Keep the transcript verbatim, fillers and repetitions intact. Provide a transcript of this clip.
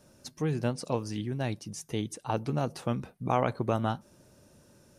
The Presidents of the United States are Donald Trump, Barack Obama,